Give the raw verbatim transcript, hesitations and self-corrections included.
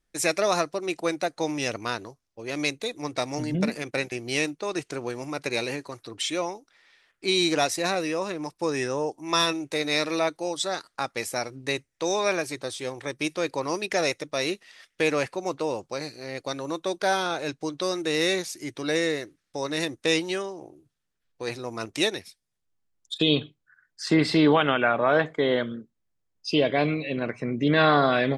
Empecé a trabajar por mi cuenta con mi hermano. Obviamente, montamos un Ujú. empre- emprendimiento, distribuimos materiales de construcción y gracias a Dios hemos podido mantener la cosa a pesar de toda la situación, repito, económica de este país, pero es como todo, pues eh, cuando uno toca el punto donde es y tú le pones empeño, pues lo mantienes. Sí, sí, sí, bueno, la verdad es que mm, sí, acá en, en Argentina hemos